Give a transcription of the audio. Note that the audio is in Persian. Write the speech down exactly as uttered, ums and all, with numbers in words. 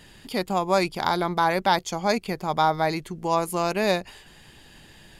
کتابایی که الان برای بچه‌های کتاب اولی تو بازاره